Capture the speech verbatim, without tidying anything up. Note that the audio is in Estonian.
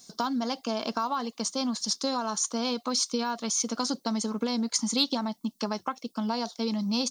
andmeleke ega avalikest teenustest tööalaste e-posti aadresside kasutamise probleem üksnes riigiametnikke, vaid praktika on laialt levinud nii